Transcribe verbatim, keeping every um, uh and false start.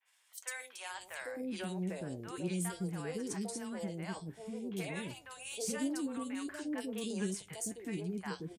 서울시민과 일상생활을 작성하는 개별 행동이 시간적으로 매우 가깝게 이어질 것을 보입니다.